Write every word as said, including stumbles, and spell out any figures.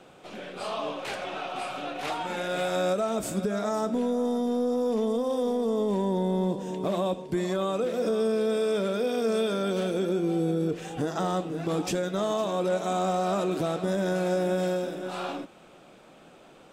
رفتم آب بیاره اما کنار القمه